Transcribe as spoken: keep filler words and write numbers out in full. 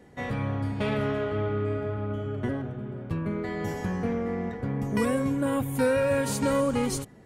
When I first noticed